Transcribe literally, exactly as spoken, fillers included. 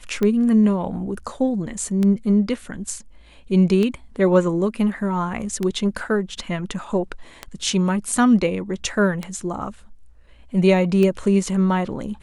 treating the gnome with coldness and indifference. Indeed, there was a look in her eyes which encouraged him to hope that she might some day return his love, and the idea pleased him mightily,